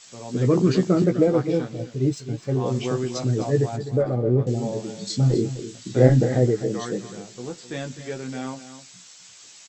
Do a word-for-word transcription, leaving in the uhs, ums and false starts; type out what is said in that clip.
وده برضه شكل عندك لعبه كده بتاعت باريس كانت حلوه قوي، مش فاكر اسمها ايه، لعبه سباق العربيات اللي عندك اسمها ايه؟ جراند حاجه كده مش فاكر.